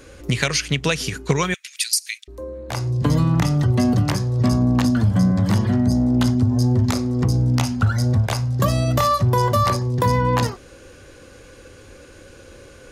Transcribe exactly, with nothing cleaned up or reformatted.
Ни хороших, ни плохих, кроме путинской.